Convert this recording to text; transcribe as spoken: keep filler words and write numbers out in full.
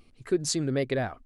He couldn't seem to make it out.